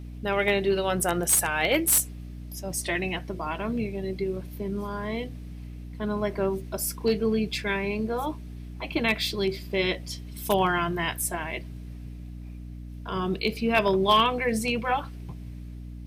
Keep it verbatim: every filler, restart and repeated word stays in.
Now we're going to do the ones on the sides. So starting at the bottom, you're going to do a thin line, kind of like a, a squiggly triangle. I can actually fit four on that side. Um, if you have a longer zebra,